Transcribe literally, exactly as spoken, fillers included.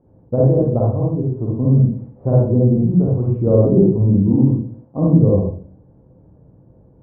و اگر بهای سکون سرزندگی و هوشیاری تو می بود، آنگاه